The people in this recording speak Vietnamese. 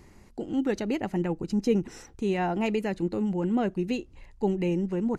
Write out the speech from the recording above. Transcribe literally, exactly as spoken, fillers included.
cũng vừa cho biết ở phần đầu của chương trình, thì uh, ngay bây giờ chúng tôi muốn mời quý vị cùng đến với một